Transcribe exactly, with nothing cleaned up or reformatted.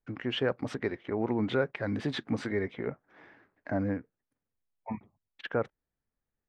Çünkü şey yapması gerekiyor. Vurulunca kendisi çıkması gerekiyor. Yani onu çıkart.